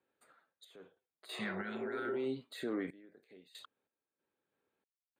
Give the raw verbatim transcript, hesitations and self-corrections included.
certiorari to review the case.